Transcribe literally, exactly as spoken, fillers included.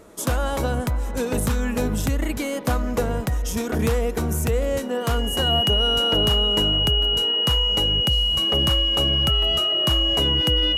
Üzülüp жерге тамды, жүрегім сені аңсады.